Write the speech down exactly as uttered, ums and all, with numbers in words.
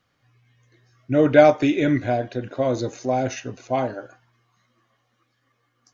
No doubt the impact had caused a flash of fire.